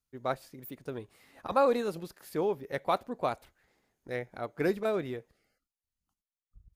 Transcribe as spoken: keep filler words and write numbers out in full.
por baixo significa também. A maioria das músicas que você ouve é quatro por quatro, né? A grande maioria.